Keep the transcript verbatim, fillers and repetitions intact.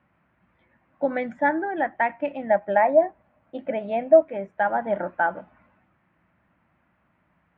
Comenzando el ataque en la playa y creyendo que estaba derrotado.